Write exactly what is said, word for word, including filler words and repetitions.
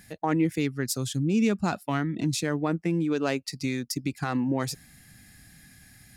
on your favorite social media platform and share one thing you would like to do to become more